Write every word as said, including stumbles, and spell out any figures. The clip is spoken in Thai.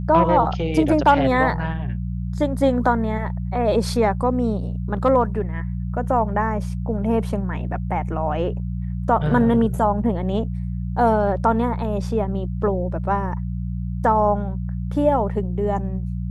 ก็เอาโอเคจริงๆ ตเราจะแพลนอนเนี้ยล่วงหน้าจริงๆ ตอนเนี้ยแอร์เอเชียก็มีมันก็ลดอยู่นะก็จองได้กรุงเทพเชียงใหม่แบบแปดร้อยจองเอมันมันมีจอองถึงอันนี้เอ่อตอนเนี้ยแอร์เอเชียมีโปรแบบว่าจองเที่ยวถึงเดือน